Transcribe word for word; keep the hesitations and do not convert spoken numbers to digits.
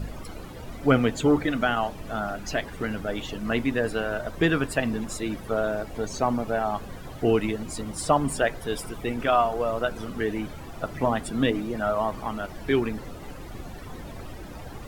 when we're talking about uh, tech for innovation, maybe there's a, a bit of a tendency for, for some of our audience in some sectors to think, oh, well, that doesn't really apply to me. You know, I'm a building